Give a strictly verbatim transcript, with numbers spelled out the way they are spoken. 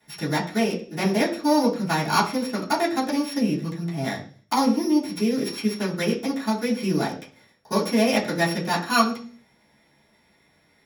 Direct rate, then their tool will provide options from other companies so you can compare. All you need to do is choose the rate and coverage you like. Quote today at Progressive dot com.